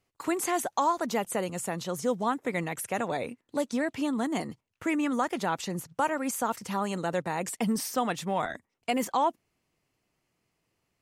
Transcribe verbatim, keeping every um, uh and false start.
Quince has all the jet-setting essentials you'll want for your next getaway, like European linen, premium luggage options, buttery soft Italian leather bags, and so much more. And is all